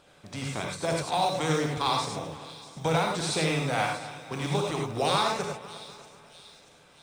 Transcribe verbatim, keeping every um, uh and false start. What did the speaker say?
defense. That's all very possible. But I'm just saying that when you look at why the